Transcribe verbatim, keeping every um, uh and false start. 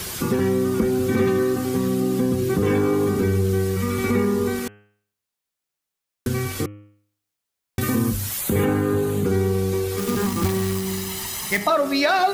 Que para o viado